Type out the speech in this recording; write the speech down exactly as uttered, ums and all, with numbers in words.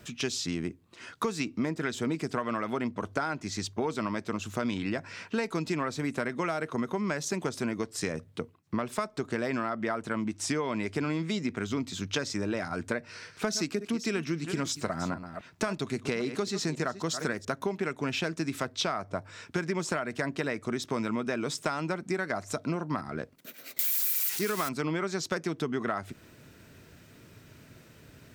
successivi. Così, mentre le sue amiche trovano lavori importanti, si sposano, mettono su famiglia, lei continua la sua vita regolare come commessa in questo negozietto. Ma il fatto che lei non abbia altre ambizioni e che non invidi i presunti successi delle altre fa sì che tutti la giudichino strana, tanto che Keiko si sentirà costretta a compiere alcune scelte di facciata per dimostrare che anche lei corrisponde al modello standard di ragazza normale. Il romanzo ha numerosi aspetti autobiografici